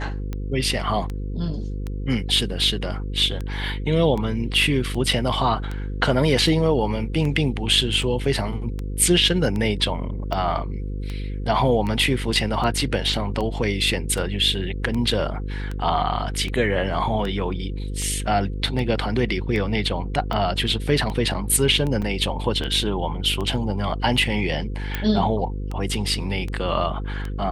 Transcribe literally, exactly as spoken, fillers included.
危险哈。嗯嗯，是的，是的，是因为我们去浮潜的话，可能也是因为我们并并不是说非常资深的那种啊、呃，然后我们去浮潜的话，基本上都会选择就是跟着啊、呃、几个人，然后有一啊、呃、那个团队里会有那种大呃就是非常非常资深的那种，或者是我们俗称的那种安全员，嗯、然后我们会进行那个啊。呃